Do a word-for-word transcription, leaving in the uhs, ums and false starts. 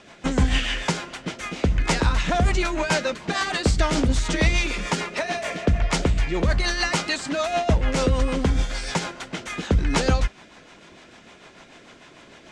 Yeah, I heard you were the baddest on the street. Hey, you're working like there's no rules. Little